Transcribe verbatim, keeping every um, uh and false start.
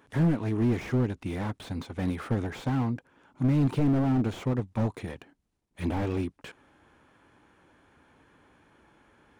Apparently reassured at the absence of any further sound, a man came around a sort of bulkhead, and I leaped.